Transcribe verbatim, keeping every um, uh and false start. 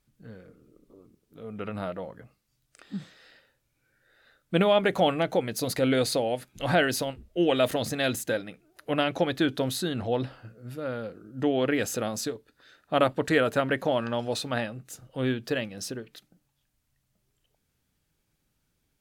eh, under den här dagen. Mm. Men nu har amerikanerna kommit som ska lösa av och Harrison ålar från sin eldställning. Och när han kommit utom synhåll då reser han sig upp. Han rapporterar till amerikanerna om vad som har hänt och hur terrängen ser ut.